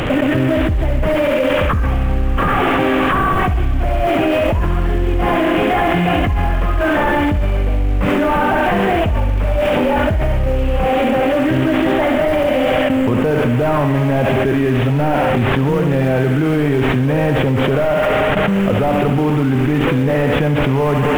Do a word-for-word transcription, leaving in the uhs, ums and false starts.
У меня теперь есть жена, и сегодня я люблю ее сильнее, чем вчера, а завтра буду любить сильнее, чем сегодня.